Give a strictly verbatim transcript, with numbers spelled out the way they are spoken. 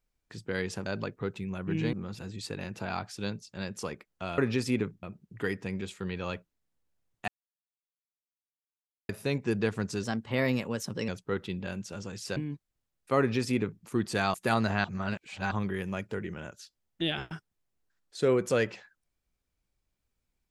because berries have had like protein leveraging, mm. most, as you said, antioxidants, and it's like uh to just eat a, a great thing just for me to like. I think the difference is I'm pairing it with something that's protein dense, as I said. Mm. If I were to just eat a fruit salad, it's down the half, I'm not hungry in like thirty minutes. Yeah. So it's like